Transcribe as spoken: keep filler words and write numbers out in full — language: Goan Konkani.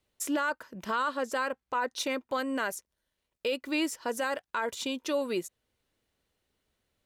पांच लाख धा हजार पांचशें पन्नास एकवीस हजार आठशीं चोवीस